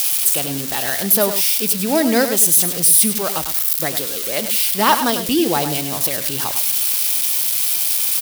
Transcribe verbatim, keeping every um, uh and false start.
getting you better. And so if your nervous system is super upregulated, that might be why manual therapy helps.